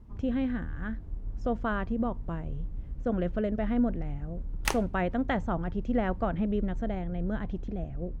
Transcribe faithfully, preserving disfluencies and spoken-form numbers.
ที่ให้หาโซฟาที่บอกไปส่งเรฟเฟอเรนซ์ไปให้หมดแล้วส่งไปตั้งแต่สองอาทิตย์ที่แล้วก่อนให้บีมนักแสดงในเมื่ออาทิตย์ที่แล้ว